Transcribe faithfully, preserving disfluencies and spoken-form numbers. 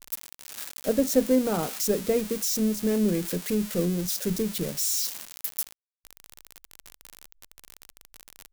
Others have remarked that Davidson's memory for people was prodigious.